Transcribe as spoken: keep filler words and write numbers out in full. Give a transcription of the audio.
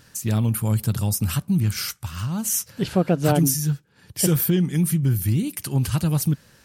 Jan und für euch da draußen, hatten wir Spaß? Ich wollte gerade sagen. Hat uns diese, dieser Film irgendwie bewegt und hat er was mit